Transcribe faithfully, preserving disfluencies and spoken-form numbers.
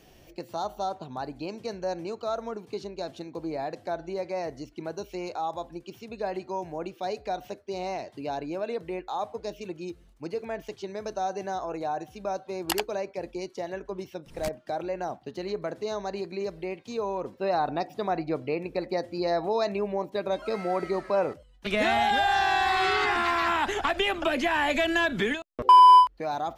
इसके साथ साथ हमारी गेम के अंदर न्यू कार मॉडिफिकेशन के ऑप्शन को भी ऐड कर दिया गया है, जिसकी मदद से आप अपनी किसी भी गाड़ी को मॉडिफाई कर सकते हैं। तो यार ये वाली अपडेट आपको कैसी लगी मुझे कमेंट सेक्शन में बता देना, और यार इसी बात पे वीडियो को लाइक करके चैनल को भी सब्सक्राइब कर लेना। तो चलिए बढ़ते हैं हमारी अगली अपडेट की ओर। तो यार नेक्स्ट हमारी जो अपडेट निकल के आती है वो है न्यू मॉन्स्टर ट्रक के मोड के ऊपर। अभी मजा आएगा ना भिड़ो। तो यार आप